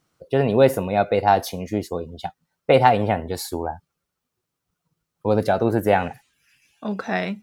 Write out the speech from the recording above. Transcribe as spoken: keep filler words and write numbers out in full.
就是你为什么要被他的情绪所影响，被他影响你就输了。我的角度是这样的。OK，